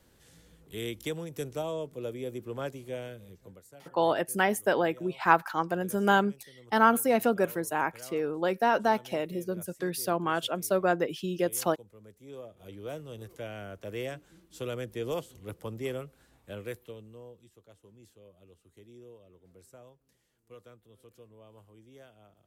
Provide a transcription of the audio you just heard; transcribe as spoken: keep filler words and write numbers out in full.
Eh, que hemos intentado por la vía diplomática eh, conversar. It's nice that like we have confidence in them, and honestly, I feel good for Zach too. Like that that kid, he's been through so much. I'm so glad that he gets to like. Comprometido a ayudarnos en esta tarea. Solamente dos respondieron. El resto no hizo caso omiso a lo sugerido, a lo conversado. Por lo tanto, nosotros nos vamos hoy día a